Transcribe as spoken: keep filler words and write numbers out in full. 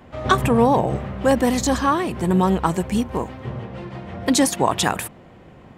After all, we're better to hide than among other people. And just watch out for